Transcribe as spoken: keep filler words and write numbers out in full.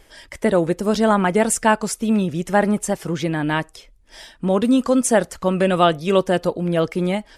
kterou vytvořila maďarská kostýmní výtvarnice Fružina Nať. Módní koncert kombinoval dílo této umělkyně